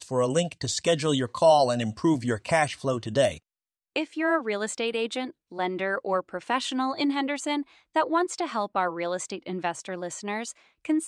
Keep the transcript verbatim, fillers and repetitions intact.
for a link to schedule your call and improve your cash flow today. If you're a real estate agent, lender, or professional in Henderson that wants to help our real estate investor listeners, consider